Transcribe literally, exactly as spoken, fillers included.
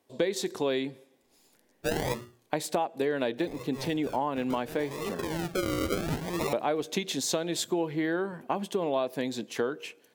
Basically, I stopped there and I didn't continue on in my faith journey. But I was teaching Sunday school here. I was doing a lot of things at church.